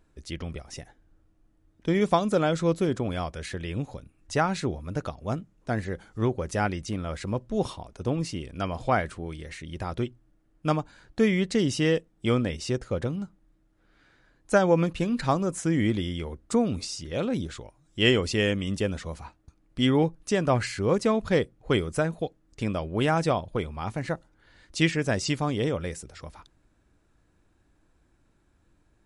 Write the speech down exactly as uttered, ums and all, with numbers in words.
几种表现。对于房子来说，最重要的是灵魂，家是我们的港湾，但是如果家里进了什么不好的东西，那么坏处也是一大堆。那么对于这些有哪些特征呢？在我们平常的词语里有中邪了一说，也有些民间的说法，比如见到蛇交配会有灾祸，听到乌鸦叫会有麻烦事儿。其实在西方也有类似的说法。